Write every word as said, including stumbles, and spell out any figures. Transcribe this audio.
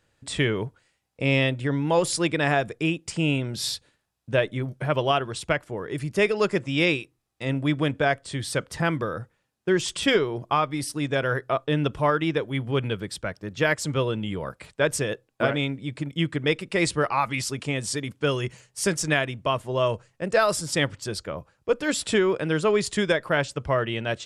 two, and you're mostly going to have eight teams that you have a lot of respect for. If you take a look at the eight, and we went back to September, there's two, obviously, that are uh, in the party that we wouldn't have expected. Jacksonville and New York. That's it. Right. I mean, you can you could make a case for, obviously, Kansas City, Philly, Cincinnati, Buffalo, and Dallas and San Francisco. But there's two, and there's always two that crash the party, and that's